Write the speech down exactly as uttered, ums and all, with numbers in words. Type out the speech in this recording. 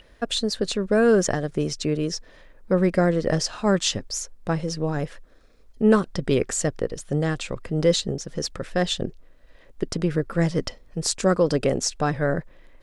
Options which arose out of these duties were regarded as hardships by his wife, not to be accepted as the natural conditions of his profession, but to be regretted and struggled against by her